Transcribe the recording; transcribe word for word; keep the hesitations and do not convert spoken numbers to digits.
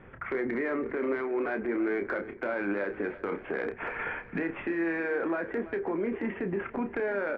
frecvent în una din capitalele acestor țări. Deci, la aceste comisii se discută